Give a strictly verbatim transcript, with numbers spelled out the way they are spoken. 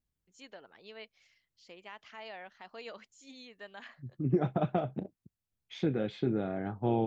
不记得了嘛，因为谁家胎儿还会有记忆的呢？是的，是的，然后。